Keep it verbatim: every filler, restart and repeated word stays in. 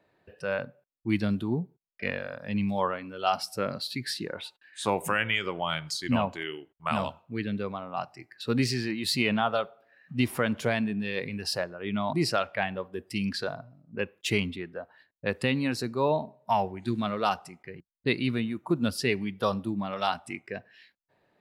that uh, we don't do uh, anymore in the last uh, six years. So for any of the wines, you don't no, do malo? No, we don't do malolactic. So this is, you see, another different trend in the in the cellar. You know, these are kind of the things uh, that changed. Uh, ten years ago, oh, we do malolactic. Even you could not say we don't do malolactic.